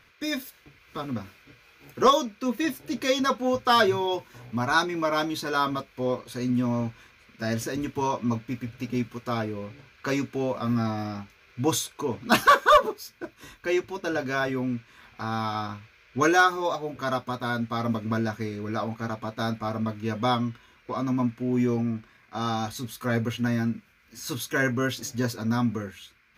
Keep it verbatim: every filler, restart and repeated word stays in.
fifty, paano ba? Road to fifty K na po tayo. Maraming maraming salamat po sa inyo. Dahil sa inyo po, magpi-fifty K po tayo. Kayo po ang uh, boss ko. Kayo po talaga yung uh, wala ho akong karapatan para magmalaki. Wala akong karapatan para magyabang. Kung ano man po yung uh, subscribers na yan. Subscribers is just a numbers.